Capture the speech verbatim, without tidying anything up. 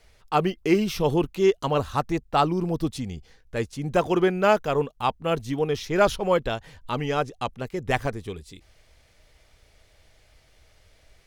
আমি এই শহরকে আমার হাতের তালুর মতো চিনি, তাই চিন্তা করবেন না কারণ আপনার জীবনের সেরা সময়টা আমি আজ আপনাকে দেখাতে চলেছি।